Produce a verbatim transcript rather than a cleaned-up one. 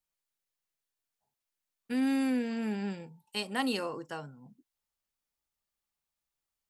うんうんうん。え、何を歌うの？